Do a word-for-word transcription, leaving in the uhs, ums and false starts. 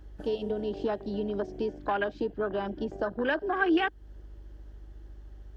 के इंडोनेशिया की university scholarship programme की सहूलत मुहैया